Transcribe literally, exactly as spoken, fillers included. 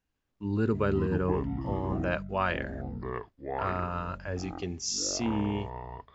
little by little on that wire. Uh, as you can see,